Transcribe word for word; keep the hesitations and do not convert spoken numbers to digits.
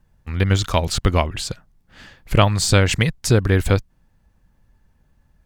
musikalsk begavelse. Franz Schmidt blir født